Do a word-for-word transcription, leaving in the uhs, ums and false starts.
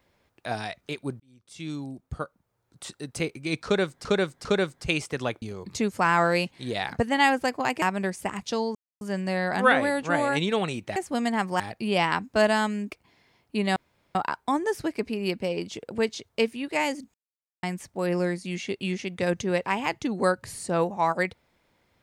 uh, it would be too per. T- it could have could have could have tasted like you too flowery. Yeah. But then I was like, well, I get lavender satchels in their underwear right, drawer. Right, and you don't want to eat that. I guess women have la- yeah, but um, you know, on this Wikipedia page, which if you guys find spoilers, you should you should go to it. I had to work so hard